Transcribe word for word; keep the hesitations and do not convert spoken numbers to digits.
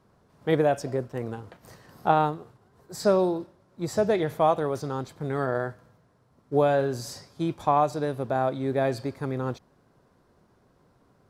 Maybe that's a good thing, though. Um, so you said that your father was an entrepreneur. Was he positive about you guys becoming entrepreneurs?